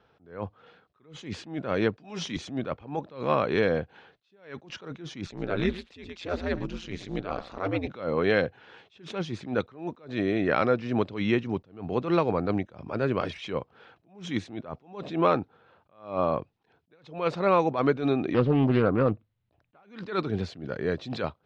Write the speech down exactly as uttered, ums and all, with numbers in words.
네요. 그럴 수 있습니다. 예, 뿜을 수 있습니다. 밥 먹다가 예, 치아에 고춧가루 낄 수 있습니다. 립스틱 치아 사이에 묻을 수 있습니다. 사람이니까요. 예, 실수할 수 있습니다. 그런 것까지 예, 안아주지 못하고 이해하지 못하면 뭐 하려고 만납니까? 만나지 마십시오. 뿜을 수 있습니다. 뿜었지만 아, 내가 정말 사랑하고 마음에 드는 여성분이라면 따귀를 때려도 괜찮습니다. 예, 진짜.